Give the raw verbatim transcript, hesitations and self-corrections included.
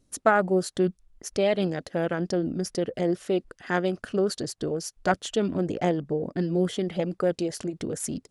Spargo stood staring at her until Mister Elphick, having closed his doors, touched him on the elbow and motioned him courteously to a seat.